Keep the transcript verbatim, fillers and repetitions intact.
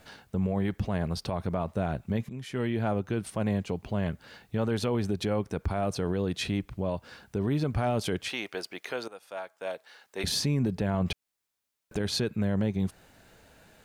the more you plan. Let's talk about that. Making sure you have a good financial plan. You know, there's always the joke that pilots are really cheap. Well, the reason pilots are cheap is because of the fact that they've seen the downturn. They're sitting there making